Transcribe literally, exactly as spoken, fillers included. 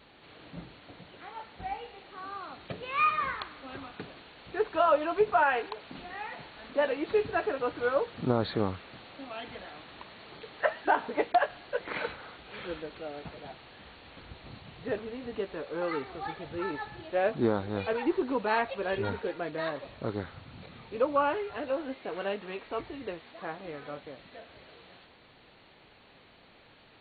I'm afraid to come. Yeah. Just go. You'll be fine. Dad, are you sure she's not going to go through? No, she won't. Come on, get out. Dad, we need to get there early so we can leave. Dad? Yeah, yeah. I mean, you could go back, but I need yeah. to get my bag. Okay. You know why? I noticed that when I drink something, there's cat hair out there.